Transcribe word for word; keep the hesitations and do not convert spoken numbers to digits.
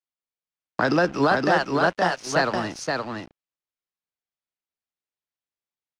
Right, let let, let that let that settle in. Settle in.